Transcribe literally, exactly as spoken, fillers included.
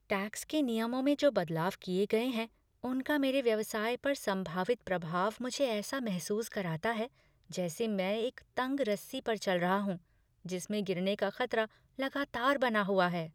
Tax के नियमों में जो बदलाव किए गए हैं, उनका मेरे व्यवसाय पर संभावित प्रभाव मुझे ऐसा महसूस कराता है जैसे मैं एक तंग रस्सी पर चल रहा हूँ जिसमें गिरने का खतरा लगातार बना हुआ है।